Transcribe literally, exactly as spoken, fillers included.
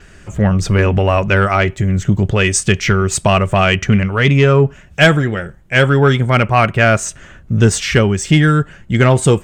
Platforms available out there: iTunes, Google Play, Stitcher, Spotify, TuneIn Radio, everywhere. Everywhere you can find a podcast, this show is here. You can also